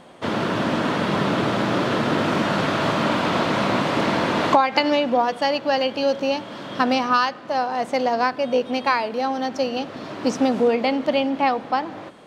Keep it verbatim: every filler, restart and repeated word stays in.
Cotton में भी बहुत सारी क्वालिटी होती है, हमें हाथ ऐसे लगा के देखने का आइडिया होना चाहिए। इसमें गोल्डन प्रिंट है ऊपर,